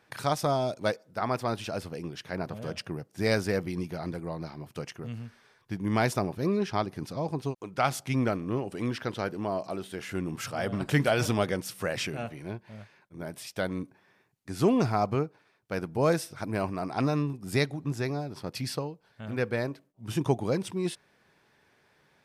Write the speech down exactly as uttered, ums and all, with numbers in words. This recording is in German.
krasser, weil damals war natürlich alles auf Englisch, keiner hat auf ja, Deutsch gerappt. Sehr, sehr wenige Undergrounder haben auf Deutsch gerappt. Mhm. Die, die meisten haben auf Englisch, Harlequins auch und so. Und das ging dann, ne? Auf Englisch kannst du halt immer alles sehr schön umschreiben. Ja. Klingt alles immer ganz fresh irgendwie, ja. ne? Ja. Und als ich dann gesungen habe, bei The Boys hatten wir auch einen anderen sehr guten Sänger, das war T-Soul ja. in der Band. Ein bisschen konkurrenzmäßig.